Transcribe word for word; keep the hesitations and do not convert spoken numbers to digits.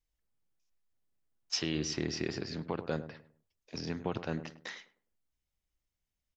Sí, sí, sí, eso es importante. Eso es importante.